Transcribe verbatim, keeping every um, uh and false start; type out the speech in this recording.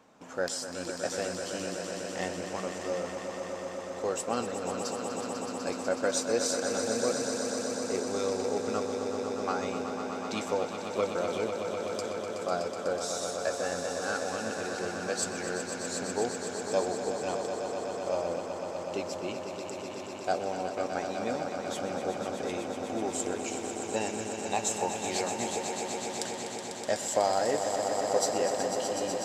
Press the F N key and one of the corresponding ones. Like if I press this and the home button, it will open up my default web browser. If I press F N and that one, it is a messenger symbol that will open up uh, Digsby. That will open up my email. This one will open up a Google search. Then the next four keys are music. F five plus the F N key